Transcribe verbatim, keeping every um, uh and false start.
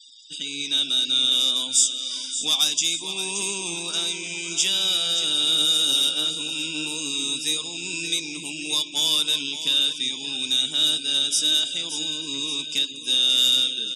حين مناص وعجبوا أن جاءهم منذر منهم وقال الكافرون هذا ساحر كذاب.